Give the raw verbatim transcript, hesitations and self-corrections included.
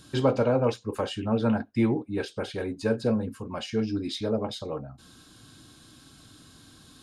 És veterà dels professionals en actiu i especialitzats en la informació judicial a Barcelona.